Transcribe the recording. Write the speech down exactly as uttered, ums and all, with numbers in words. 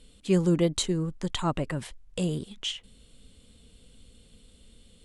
He alluded to the topic of age.